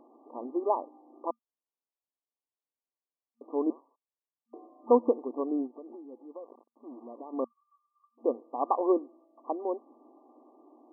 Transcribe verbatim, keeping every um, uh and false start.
Khánh giữ lại. Tony. Câu chuyện của Tony vẫn y như vậy, chỉ là đam mê tưởng táo bạo hơn. Hắn muốn